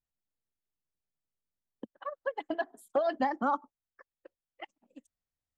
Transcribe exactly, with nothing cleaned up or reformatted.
そうなの。